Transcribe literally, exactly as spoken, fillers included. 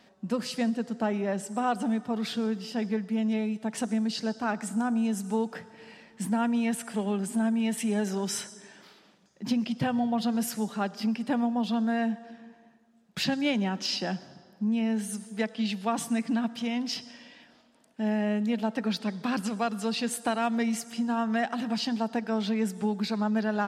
Duch Święty tutaj jest. Bardzo mnie poruszyły dzisiaj wielbienie i tak sobie myślę, tak, z nami jest Bóg, z nami jest Król, z nami jest Jezus. Dzięki temu możemy słuchać, dzięki temu możemy przemieniać się. Nie z jakichś własnych napięć, nie dlatego, że tak bardzo, bardzo się staramy i spinamy, ale właśnie dlatego, że jest Bóg, że mamy relację.